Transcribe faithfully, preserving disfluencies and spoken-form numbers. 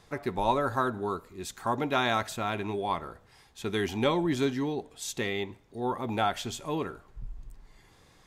of all their hard work is carbon dioxide and water, so there's no residual stain or obnoxious odor.